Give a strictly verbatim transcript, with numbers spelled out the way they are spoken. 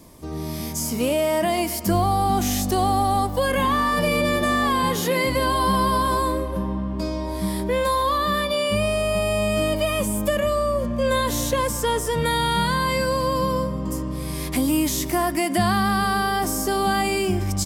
С верой в то, что правильно живем, но они весь труд наш осознают, лишь когда своих